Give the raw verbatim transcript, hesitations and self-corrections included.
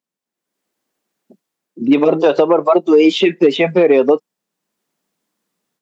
دي برضه يعتبر برضه إيه شِبه شِبه رياضات